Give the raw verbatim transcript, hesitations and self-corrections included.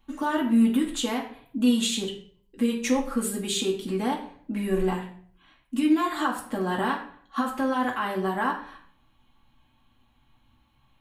Çocuklar büyüdükçe değişir ve çok hızlı bir şekilde büyürler. Günler haftalara, haftalar aylara,